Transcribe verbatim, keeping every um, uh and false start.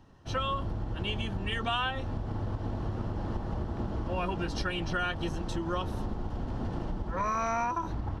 Any of you from nearby? Oh, I hope this train track isn't too rough. Ah!